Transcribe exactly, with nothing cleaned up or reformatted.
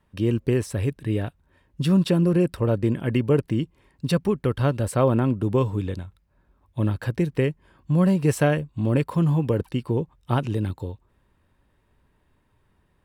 ᱜᱮᱞᱯᱮ ᱥᱟᱹᱦᱤᱛ ᱨᱮᱭᱟᱜ ᱡᱩᱱ ᱪᱟᱸᱫᱳᱨᱮ ᱛᱷᱚᱲᱟᱫᱤᱱ ᱟᱹᱰᱤ ᱵᱟᱹᱲᱛᱤ ᱡᱟᱹᱯᱩᱫ ᱴᱚᱴᱷᱟ ᱫᱷᱟᱥᱟᱣ ᱟᱱᱟᱜ ᱰᱩᱵᱟᱹ ᱦᱩᱭ ᱞᱮᱱᱟ, ᱚᱱᱟ ᱠᱷᱟᱹᱛᱤᱨᱛᱮ ᱢᱚᱲᱮ ᱜᱮᱥᱟᱭ ᱢᱚᱲᱮ ᱠᱷᱚᱱ ᱦᱚᱸ ᱵᱟᱹᱲᱛᱤ ᱠᱚ ᱟᱫ ᱞᱮᱱᱟ ᱠᱚ ᱾